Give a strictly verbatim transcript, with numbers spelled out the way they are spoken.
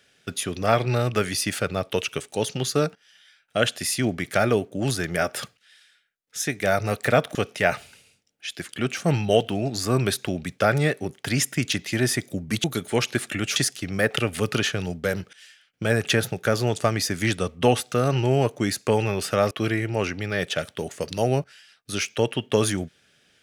стационарна, да виси в една точка в космоса, а ще си обикаля около Земята. Сега, накратко тя. Ще включва модул за местообитание от триста и четирийсет кубични. Какво ще включва метра вътрешен обем. Мене, честно казано, това ми се вижда доста, но ако е изпълнено с разтори, може би не е чак толкова много, защото този